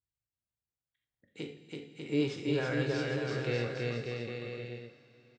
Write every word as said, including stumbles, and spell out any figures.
E e es Y la es verdad es es la verdad es porque porque porque